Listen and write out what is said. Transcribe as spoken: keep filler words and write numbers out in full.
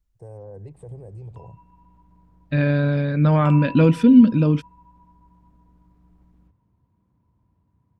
انت ليك في افلام قديمه طبعا. آه نوعا ما، لو الفيلم لو